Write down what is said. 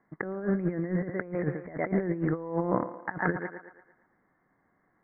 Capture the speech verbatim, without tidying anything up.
dos millones de pesos, ya te lo digo aproximadamente.